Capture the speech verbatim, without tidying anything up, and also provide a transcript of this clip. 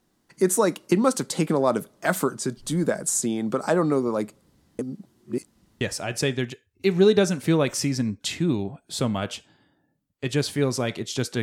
it's like, it must have taken a lot of effort to do that scene, but I don't know that like. It, yes, I'd say there. It really doesn't feel like season two so much. It just feels like it's just a